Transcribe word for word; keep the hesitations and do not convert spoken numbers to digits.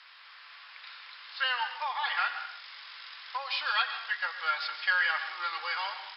Say, oh, oh, hi, hon. Oh, sure, I can pick up uh, some carry-out food on the way home.